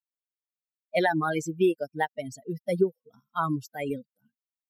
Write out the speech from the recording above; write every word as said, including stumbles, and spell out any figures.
Elämä olisi viikot läpeensä yhtä juhlaa aamusta iltaan.